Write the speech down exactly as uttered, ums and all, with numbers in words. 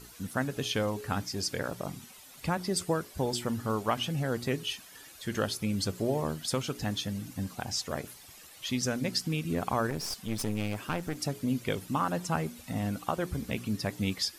and friend of the show, Katya Zvereva. Katya's work pulls from her Russian heritage to address themes of war, social tension, and class strife. She's a mixed media artist using a hybrid technique of monotype and other printmaking techniques